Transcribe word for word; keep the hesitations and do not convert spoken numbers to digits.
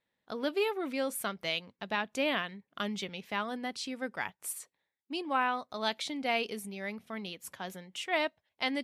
Olivia reveals something about Dan on Jimmy Fallon that she regrets. Meanwhile, Election Day is nearing for Nate's cousin Trip, and the